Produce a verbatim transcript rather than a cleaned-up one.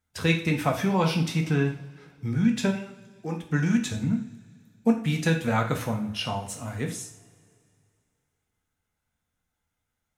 trägt den verführerischen Titel Mythen und Blüten und bietet Werke von Charles Ives,